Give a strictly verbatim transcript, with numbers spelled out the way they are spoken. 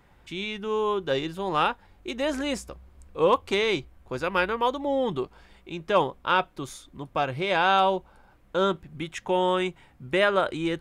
Daí eles vão lá e deslistam. Ok, coisa mais normal do mundo. Então, aptos no par real, Amp Bitcoin, Bela e